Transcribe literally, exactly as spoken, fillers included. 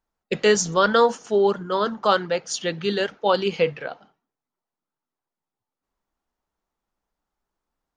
It is one of four non-convex regular polyhedra.